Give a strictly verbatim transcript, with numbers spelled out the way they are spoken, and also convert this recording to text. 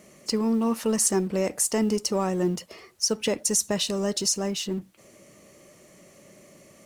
to unlawful assembly extended to Ireland, subject to special legislation.